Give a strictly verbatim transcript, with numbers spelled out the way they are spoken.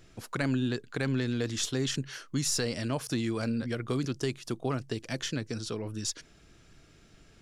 of Kremlin, Kremlin legislation, we say enough to you and we are going to take you to court and take action against all of this.